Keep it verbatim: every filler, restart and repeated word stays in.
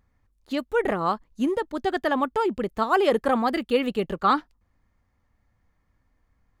எப்புட்றா இந்த புத்தகத்துல மட்டும் இப்படி தாலி அறுக்கற மாதிரி கேள்வி கேட்ருக்கான்?